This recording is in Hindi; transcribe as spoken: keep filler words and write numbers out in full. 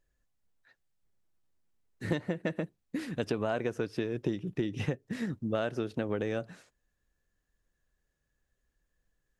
अच्छा बाहर का सोचे, ठीक है ठीक है। बाहर सोचना पड़ेगा।